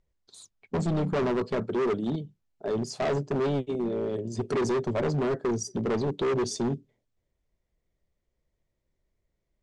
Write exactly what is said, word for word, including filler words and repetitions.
Tipo, a vinícola nova que abriu ali, aí eles fazem também, é, eles representam várias marcas do Brasil todo, assim.